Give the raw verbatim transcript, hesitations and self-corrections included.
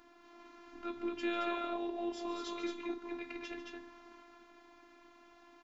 The butcher also is kept in the kitchen.